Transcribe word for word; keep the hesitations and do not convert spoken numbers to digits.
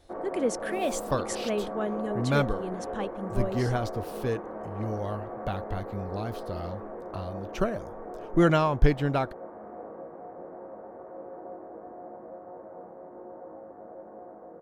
Look at his crest, First, exclaimed one young remember, turkey in his piping voice. The gear has to fit your backpacking lifestyle on the trail. We are now on patreon dot com.